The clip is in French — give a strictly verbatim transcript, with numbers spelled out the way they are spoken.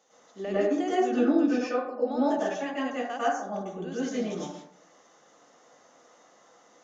La vitesse de l'onde de choc augmente à chaque interface entre deux éléments.